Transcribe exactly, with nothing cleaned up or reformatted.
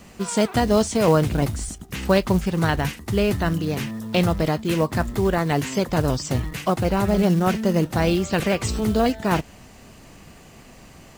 Y Z doce o en Rex, fue confirmada. Lee también, en operativo capturan al Z doce, operaba en el norte del país. El Rex fundó el cártel